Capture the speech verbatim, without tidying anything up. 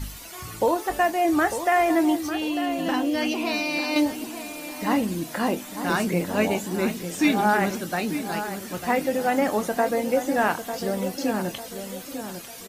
大阪弁マスターへの道番外編だいにかいだいにかいですね。ついに来ましただいにかい。タイトルがね大阪弁ですが、白にチームの